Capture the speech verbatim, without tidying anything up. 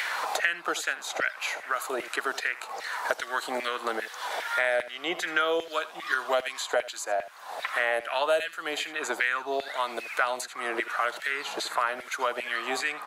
ten percent stretch, roughly, give or take, at the working load limit. And you need to know what your webbing stretch is at. And all that information is available on the Balance Community product page. Just find which webbing you're using